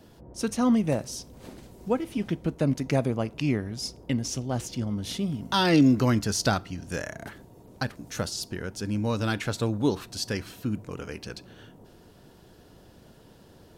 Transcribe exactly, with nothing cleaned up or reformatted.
So tell me this. What if you could put them together like gears in a celestial machine? I'm going to stop you there. I don't trust spirits any more than I trust a wolf to stay food motivated.